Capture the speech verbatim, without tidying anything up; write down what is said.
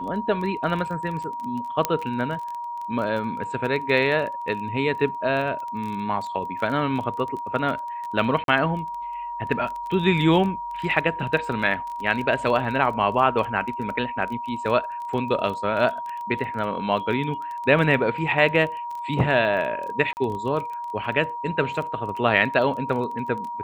وانت مري... انا مثلا زي مس- مخطط ان انا م- السفريه الجايه ان هي تبقى مع اصحابي، فانا لما مخطط فانا لما اروح معاهم هتبقى طول اليوم في حاجات هتحصل معاهم، يعني بقى سواء هنلعب مع بعض واحنا قاعدين في المكان اللي احنا قاعدين فيه، سواء فندق او سواء بيت احنا مأجرينه، دايما هيبقى في حاجه فيها ضحك وهزار وحاجات انت مش هتعرف تخطط لها. يعني انت أو انت انت